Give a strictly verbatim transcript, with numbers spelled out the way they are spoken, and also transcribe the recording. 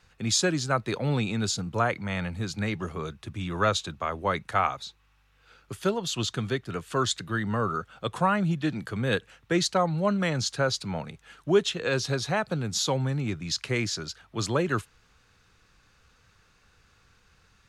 and he said he's not the only innocent black man in his neighborhood to be arrested by white cops. Phillips was convicted of first-degree murder, a crime he didn't commit, based on one man's testimony, which, as has happened in so many of these cases, was later